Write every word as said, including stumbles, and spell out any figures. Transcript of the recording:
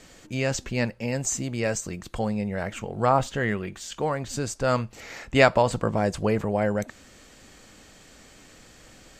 E S P N and C B S leagues, pulling in your actual roster, your league's scoring system. The app also provides waiver wire rec-